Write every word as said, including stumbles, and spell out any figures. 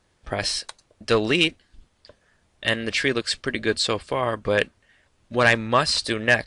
press delete, and the tree looks pretty good so far, but what I must do next